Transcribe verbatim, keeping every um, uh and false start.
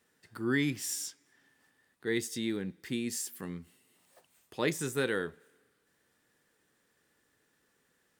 to Greece. Grace to you and peace from places that are